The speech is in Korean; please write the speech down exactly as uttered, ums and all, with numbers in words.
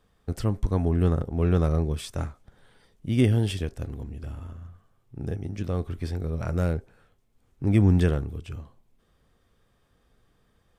트럼프가 몰려나, 몰려나간 것이다. 이게 현실이었다는 겁니다. 근데 민주당은 그렇게 생각을 안 하는 게 문제라는 거죠.